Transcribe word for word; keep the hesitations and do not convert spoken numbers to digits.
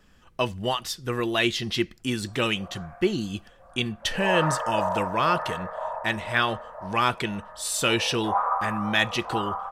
of what the relationship is going to be in terms of the Rakan and how Rakan social and magical